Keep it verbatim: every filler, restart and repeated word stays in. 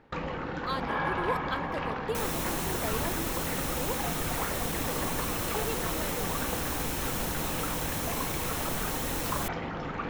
ఆ నటుడు అంత గట్టి నమ్మకంతో డైలాగులు చెప్పడంతో ఆశ్చర్యపోయాడు.